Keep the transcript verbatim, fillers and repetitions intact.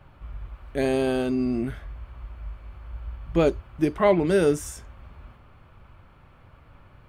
And but the problem is